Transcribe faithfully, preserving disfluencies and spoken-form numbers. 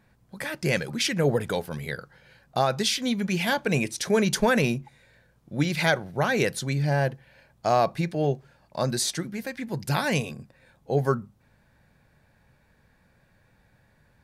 Well, God damn it. We should know where to go from here. Uh, this shouldn't even be happening. It's twenty twenty. We've had riots. We've had uh, people on the street. We've had people dying over